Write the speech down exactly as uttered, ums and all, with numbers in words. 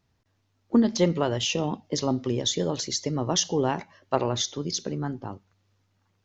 Un exemple d'això és l'ampliació del sistema vascular per a l'estudi experimental.